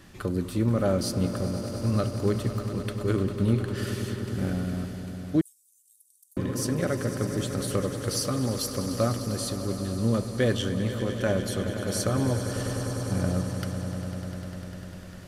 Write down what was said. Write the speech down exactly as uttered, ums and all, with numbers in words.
Владимира с ником Наркотик. Вот такой вот ник. Коллекционера, как обычно, сорок косамов, стандартно сегодня. Ну, опять же, не хватает сорок косамов.